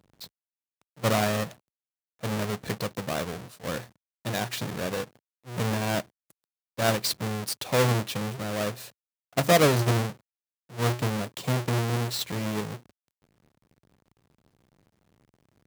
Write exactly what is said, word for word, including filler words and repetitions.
but I had never picked up the Bible before and actually read it. And that that experience totally changed my life. I thought I was going to work in like camping ministry and